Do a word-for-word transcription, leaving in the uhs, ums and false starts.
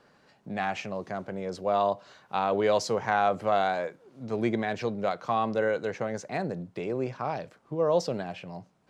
national company as well. Uh, we also have uh, the League of Man Children dot com that are, they're showing us, and the Daily Hive, who are also national.